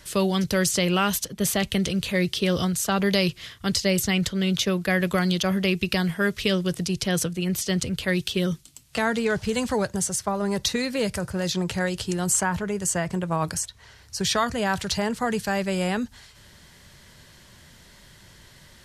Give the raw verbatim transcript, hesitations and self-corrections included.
Foe on Thursday last, the second in Kerrykiel on Saturday. On today's nine till noon show, Garda Grania Doherty began her appeal with the details of the incident in Kerrykiel. Garda, you're appealing for witnesses following a two-vehicle collision in Kerrykiel on Saturday the second of August. So shortly after ten forty-five a m,